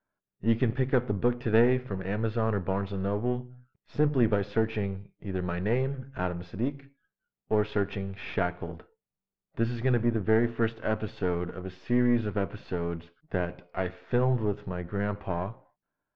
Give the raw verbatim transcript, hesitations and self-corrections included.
You can pick up the book today from Amazon or Barnes and Noble simply by searching either my name, Adam Siddiq, or searching Shackled. This is going to be the very first episode of a series of episodes that I filmed with my grandpa.